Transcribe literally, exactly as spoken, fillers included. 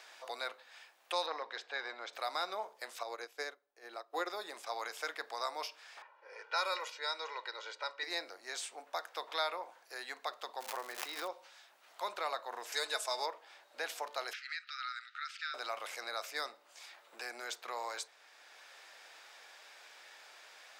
Poner todo lo que esté de nuestra mano en favorecer el acuerdo y en favorecer que podamos eh, dar a los ciudadanos lo que nos están pidiendo. Y es un pacto claro eh, y un pacto comprometido contra la corrupción y a favor del fortalecimiento de la democracia, de la regeneración de nuestro Estado.